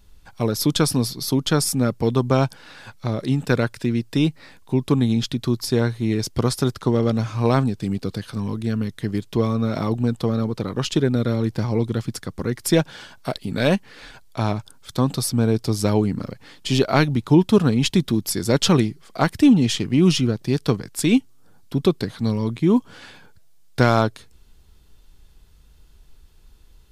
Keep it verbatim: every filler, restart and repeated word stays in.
Ale súčasná podoba interaktivity v kultúrnych inštitúciách je sprostredkovávaná hlavne týmito technológiami, ako je virtuálna a augmentovaná, alebo teda rozšírená realita, holografická projekcia a iné. A v tomto smere je to zaujímavé. Čiže ak by kultúrne inštitúcie začali aktívnejšie využívať tieto veci, túto technológiu, tak